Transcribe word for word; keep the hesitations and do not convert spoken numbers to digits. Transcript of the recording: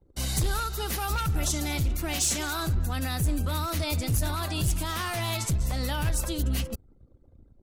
Took me from oppression and depression. When I was in bondage and saw discouraged, the Lord stood with me.